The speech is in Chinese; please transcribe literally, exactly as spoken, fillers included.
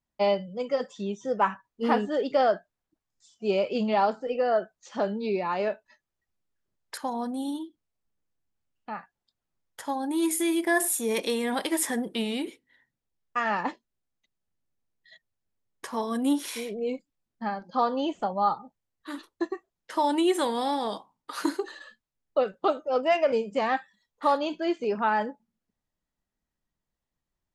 那个提示吧，它是一个谐音，然后是一个成语啊。又 Tony 啊 ，Tony 是一个谐音，然后一个成语啊。Tony 你你啊 ，Tony 什么？Tony 什么？我我我这样跟你讲，Tony 最喜欢